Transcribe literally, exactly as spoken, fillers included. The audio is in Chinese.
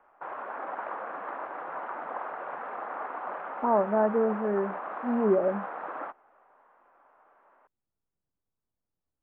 哦，那就是 E 人。